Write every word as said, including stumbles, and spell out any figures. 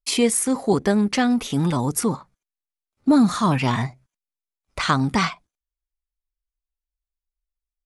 薛司户登张亭楼坐。孟浩然，唐代。